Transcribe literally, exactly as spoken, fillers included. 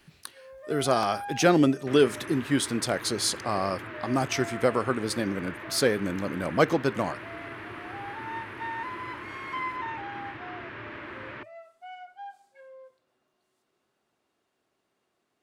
There's a, a gentleman that lived in Houston, Texas. Uh, I'm not sure if you've ever heard of his name. I'm going to say it and then let me know. Michael Bednar.